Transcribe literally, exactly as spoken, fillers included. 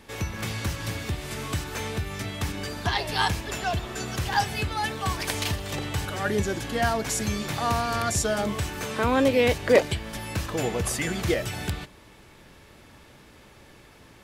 I got the Guardians of the Galaxy blind box! Guardians of the Galaxy, awesome! I want to get Groot. Cool, let's see who you get.